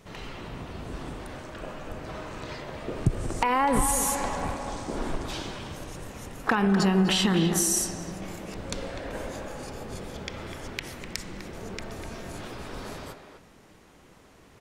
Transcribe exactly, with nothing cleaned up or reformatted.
As conjunctions.